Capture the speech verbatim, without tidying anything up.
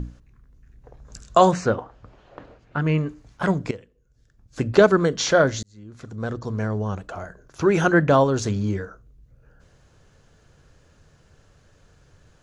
Also, I mean, I don't get it. The government charges you for the medical marijuana card. three hundred dollars a year.